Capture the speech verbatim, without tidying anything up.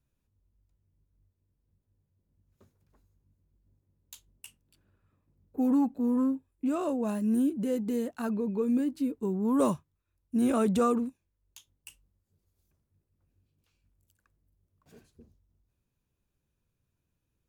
Kùrukùru yóò wà ní dédé agogo méjì òwúrọ̀ ní Ọjọ́rú.